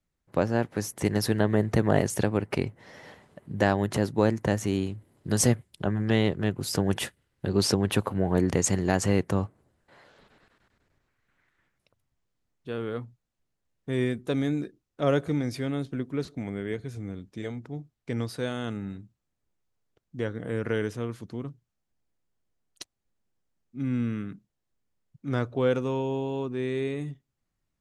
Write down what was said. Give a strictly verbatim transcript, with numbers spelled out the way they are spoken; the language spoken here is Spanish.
pasar, pues tienes una mente maestra porque da muchas vueltas y no sé, a mí me, me gustó mucho. Me gustó mucho como el desenlace de todo. Ya veo. Eh, también, ahora que mencionas películas como de viajes en el tiempo, que no sean via- eh, Regresar al futuro. mm, Me acuerdo de